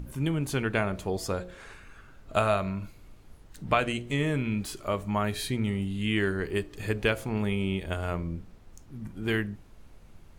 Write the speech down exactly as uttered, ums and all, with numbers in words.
the Newman Center down in Tulsa. Um, by the end of my senior year, it had definitely um, there